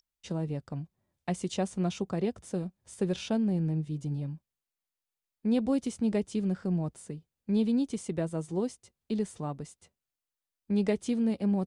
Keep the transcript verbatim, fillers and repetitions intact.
человеком, а сейчас вношу коррекцию с совершенно иным видением. Не бойтесь негативных эмоций, не вините себя за злость или слабость. Негативные эмоции